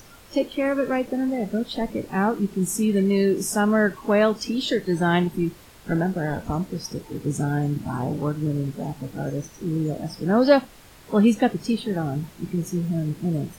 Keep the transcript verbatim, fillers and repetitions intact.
take care of it right then and there. Go check it out. You can see the new summer quail t-shirt design. If you remember, our bumper sticker designed by award-winning graphic artist Julio Espinoza. Well, he's got the t-shirt on. You can see him in it.